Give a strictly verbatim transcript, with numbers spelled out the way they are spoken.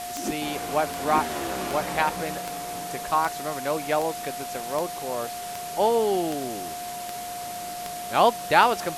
to see what brought, what happened to Cox. Remember, no yellows because it's a road course. Oh! Nope, that was completely